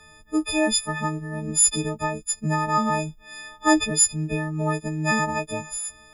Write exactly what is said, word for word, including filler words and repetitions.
Who cares for hunger and mosquito bites? Not I. Hunters can bear more than that, I guess.